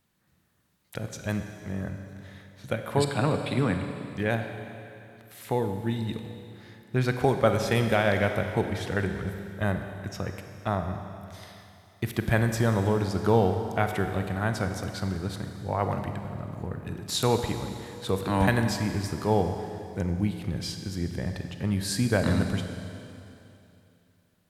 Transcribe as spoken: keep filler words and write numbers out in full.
That's, and man, so that quote is kind of appealing. Yeah, for real. There's a quote by the same guy I got that quote we started with, and it's like, um, if dependency on the Lord is the goal, after, like in hindsight, it's like somebody listening, well, I want to be dependent on the Lord. It's so appealing. So if dependency oh. is the goal, then weakness is the advantage. And you see that mm. in the perspective.